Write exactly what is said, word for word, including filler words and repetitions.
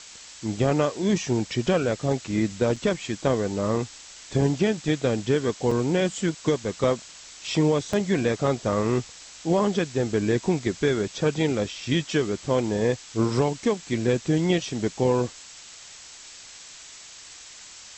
Yana Ushun Chita Lakanki, the Japshi Tavenang, Tengen Titan Jebe Coronesu Gobekap, Shinwa Sangu Lakantang, Wanja Dembe Lekungi Bebe charging la Shiche Vetone, Rokyok Giletunye Shimbekor.